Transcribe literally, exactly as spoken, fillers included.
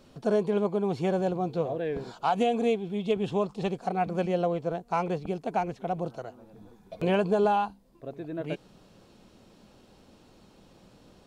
ಉತ್ತರ ಅಂತ ಹೇಳ್ಬೇಕು, ನಿಮ್ಗೆ ಸೇರೋದೆಲ್ಲ ಬಂತು. ಅದೇ ಹಂಗ್ರಿ ಬಿ ಜೆ ಪಿ ಸೋಲ್ತಿ ಸರಿ ಕರ್ನಾಟಕದಲ್ಲಿ ಎಲ್ಲ ಹೋಗ್ತಾರೆ, ಕಾಂಗ್ರೆಸ್ ಗೆಲ್ತಾ ಕಾಂಗ್ರೆಸ್ ಕಡೆ ಬರ್ತಾರೆ. ನಾನು ಹೇಳಿದ್ನಲ್ಲ ಪ್ರತಿದಿನ